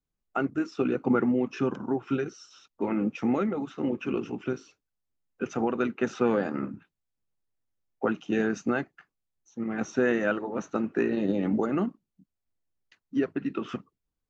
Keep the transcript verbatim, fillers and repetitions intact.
Antes solía comer muchos rufles con chamoy, me gustan mucho los rufles. El sabor del queso en cualquier snack se me hace algo bastante bueno y apetitoso.